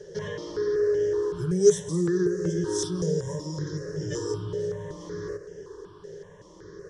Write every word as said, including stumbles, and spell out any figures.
and whispered so hard.